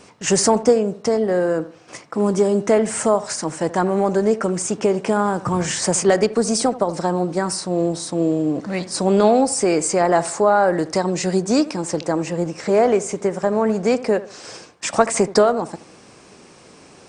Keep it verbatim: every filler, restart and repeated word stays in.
Je sentais une telle, euh, comment dire, une telle force en fait. À un moment donné, comme si quelqu'un, quand je, ça, la déposition porte vraiment bien son son oui. son nom. C'est c'est à la fois le terme juridique, hein, c'est le terme juridique réel, et c'était vraiment l'idée que, je crois que cet homme, en fait.